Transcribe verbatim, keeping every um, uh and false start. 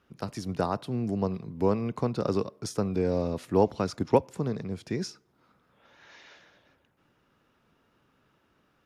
nach diesem Datum, wo man burnen konnte, also ist dann der Floorpreis gedroppt von den N F Ts?